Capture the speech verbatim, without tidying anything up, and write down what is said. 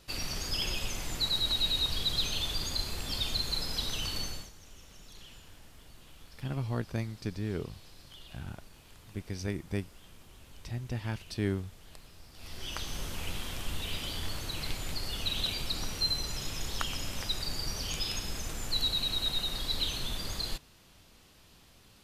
It's kind of a hard thing to do, uh, because they, they tend to have to